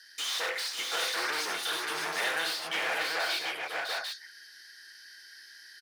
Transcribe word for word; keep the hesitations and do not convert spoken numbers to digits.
secs i pastures entre monedes i agressats.